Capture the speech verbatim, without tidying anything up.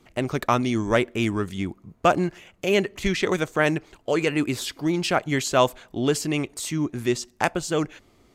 and click on the Write a Review button. And to share with a friend, all you gotta do is screenshot yourself listening to this episode.